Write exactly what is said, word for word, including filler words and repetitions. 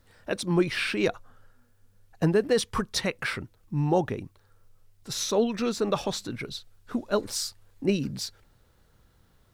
That's Moshia. And then there's protection, Mogain. The soldiers and the hostages. Who else needs